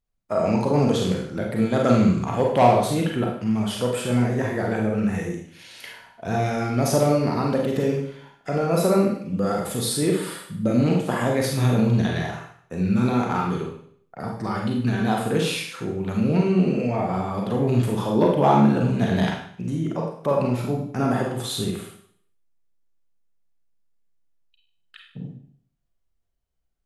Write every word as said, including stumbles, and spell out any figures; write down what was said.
آه، مكرونه بشاميل، لكن لبن احطه على العصير لا، ما اشربش انا اي حاجه عليها لبن نهائي. آه مثلا عندك ايه تاني؟ انا مثلا ب- في الصيف بموت في حاجه اسمها ليمون نعناع، ان انا اعمله. اطلع اجيب نعناع فريش وليمون واضربهم في الخلاط واعمل ليمون نعناع. دي اكتر مشروب انا بحبه في الصيف.